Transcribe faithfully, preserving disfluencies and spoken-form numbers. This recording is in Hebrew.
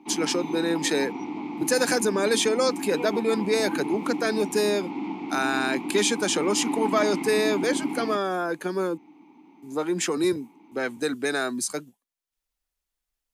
שלשות ביניהם, שבצד אחד זה מעלה שאלות, כי ה-דאבליו אן בי איי הכדור קטן יותר, הקשת השלוש היא קרובה יותר, ויש עוד כמה, כמה דברים שונים בהבדל בין המשחק